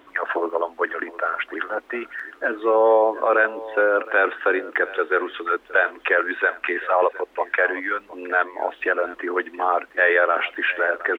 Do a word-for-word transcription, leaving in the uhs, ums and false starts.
a forgalom bonyolítást illeti. Ez a, a rendszer terv szerint kétezer-huszonötben kell üzemkész állapotban kerüljön, nem azt jelenti, hogy már eljárást is lehet kezdeni